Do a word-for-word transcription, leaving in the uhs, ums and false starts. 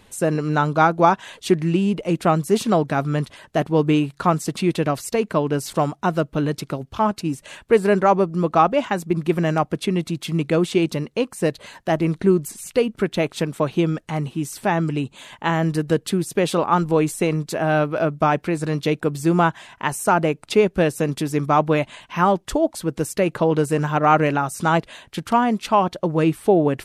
Mnangagwa should lead a transitional government that will be constituted of stakeholders from other political parties. President Robert Mugabe has been given an opportunity to negotiate an exit that includes state protection for him and his family. And the two special envoys sent uh, by President Jacob Zuma as S A D C chairperson to Zimbabwe held talks with the stakeholders in Harare last night to try and chart a way forward